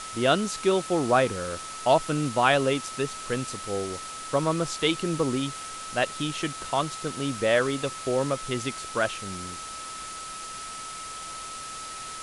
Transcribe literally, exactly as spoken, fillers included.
The unskillful writer often violates this principle from a mistaken belief that he should constantly vary the form of his expressions.